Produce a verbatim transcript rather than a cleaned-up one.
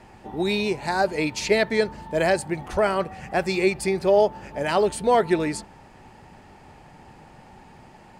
We have a champion that has been crowned at the eighteenth hole, and Alex Margulies